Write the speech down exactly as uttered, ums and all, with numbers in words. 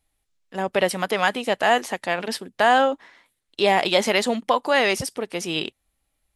la operación matemática, tal, sacar el resultado y, a- y hacer eso un poco de veces porque si